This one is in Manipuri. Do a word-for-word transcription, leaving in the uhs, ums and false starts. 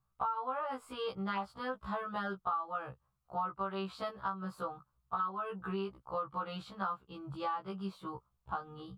ꯄꯥꯋꯔ ꯑꯁꯤ ꯅꯦꯁꯅꯦꯜ ꯊꯔꯃꯦꯜ ꯄꯥꯋꯔ ꯀꯣꯔꯄꯣꯔꯦꯁꯟ ꯑꯃꯁꯨꯡ ꯄꯥꯋꯔ ꯒ꯭ꯔꯤꯗ ꯀꯣꯔꯄꯣꯔꯦꯁꯟ ꯑꯣꯐ ꯏꯟꯗꯤꯌꯥꯗꯒꯤꯁꯨ ꯐꯪꯏ꯫